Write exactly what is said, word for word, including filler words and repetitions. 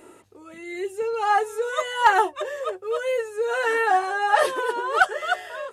我一十八岁啊，我一岁啊。